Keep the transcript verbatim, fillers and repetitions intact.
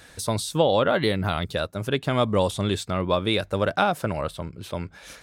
som svarar i den här enkäten. För det kan vara bra som lyssnare att bara veta vad det är för några som, som